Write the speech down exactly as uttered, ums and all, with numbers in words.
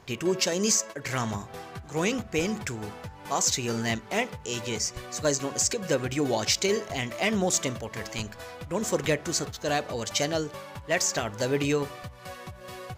Tattoo Chinese drama Growing Pain two, past real name and ages. So guys, don't skip the video, watch till end, and most important thing, don't forget to subscribe our channel. Let's start the video.